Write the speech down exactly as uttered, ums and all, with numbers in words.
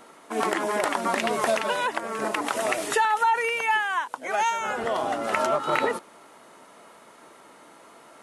Ciao Maria!